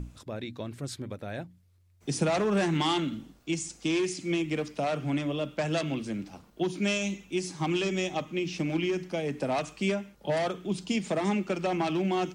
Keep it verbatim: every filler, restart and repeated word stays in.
अखबारी कॉन्फ्रेंस में बताया, इसरारुर रहमान इस केस में गिरफ्तार होने वाला पहला मुल्जिम था। उसने इस हमले में अपनी शमूलियत का एतराफ़ किया और उसकी फराहम करदा मालूमात